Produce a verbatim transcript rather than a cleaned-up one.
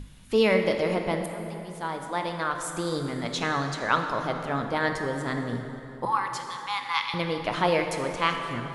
feared that there had been something besides letting off steam in the challenge her uncle had thrown down to his enemy, or to the men that enemy could hire to attack him.